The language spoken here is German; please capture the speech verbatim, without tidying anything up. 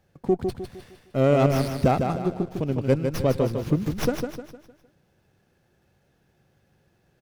geguckt, äh, habe die Daten angeguckt von dem Rennen zweitausendfünfzehn.